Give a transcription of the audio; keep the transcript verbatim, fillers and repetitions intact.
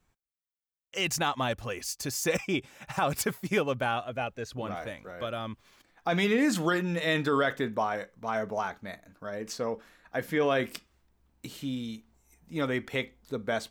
it's not my place to say how to feel about about this one right, thing. Right. But um, I mean, it is written and directed by by a black man, right? So I feel like he, you know, they picked the best